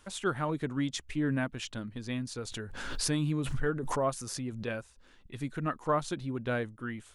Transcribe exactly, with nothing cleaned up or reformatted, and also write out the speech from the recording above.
asked her how he could reach Pir Napishtim, his ancestor, saying he was prepared to cross the Sea of Death. If he could not cross it, he would die of grief.